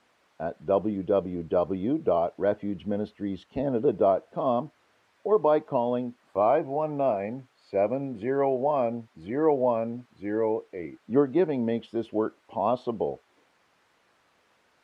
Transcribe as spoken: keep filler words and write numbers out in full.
at w w w dot refuge ministries canada dot com or by calling five one nine, seven zero one, zero one zero eight. Your giving makes this work possible.